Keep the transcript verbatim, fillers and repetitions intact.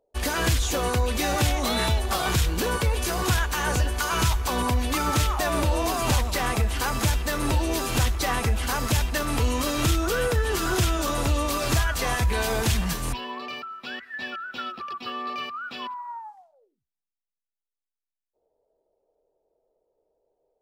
Control you. Uh, look into my eyes and I'll own you. With them moves like Jagger, I've got them moves like Jagger. I've got them moves like Jagger.